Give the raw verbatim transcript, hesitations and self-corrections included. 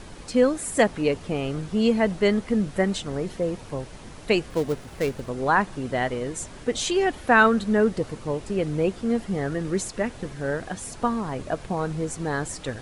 Till Sepia came, he had been conventionally faithful. Faithful with the faith of a lackey, that is. But she had found no difficulty in making of him, in respect of her, a spy upon his master.